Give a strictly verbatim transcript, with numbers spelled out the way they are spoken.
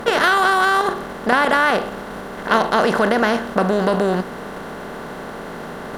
เอาเอาเอาได้ได้เอาเอาอีกคนได้ไหมบาบูมบาบูม